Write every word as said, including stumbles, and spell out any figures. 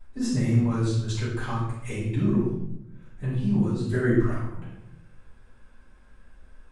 His name was Mister Cock-a-Doodle, and he was very proud.